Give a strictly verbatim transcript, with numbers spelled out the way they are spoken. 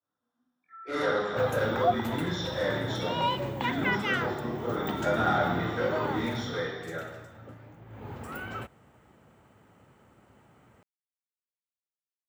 Era un fratello di Lewis Harrison, illustre costruttore di canali e ferrovie in Svezia.